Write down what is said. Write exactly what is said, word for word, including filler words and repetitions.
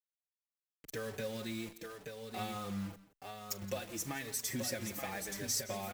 durability, durability. Um, um, but he's minus two seventy-five in this spot.